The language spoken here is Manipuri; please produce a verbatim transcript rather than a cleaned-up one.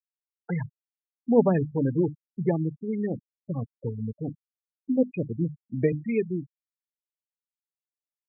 ꯑꯌꯥ ꯃꯣꯕꯥꯏꯜ ꯐꯣꯟ ꯑꯗꯨ ꯌꯥꯝꯅ ꯇꯣꯏꯅ ꯆꯥꯔꯖ ꯇꯧꯔꯕ ꯃꯇꯨꯡ ꯅꯠꯇ꯭ꯔꯕꯗꯤ ꯕꯦꯇ꯭ꯔꯤ ꯑꯗꯨ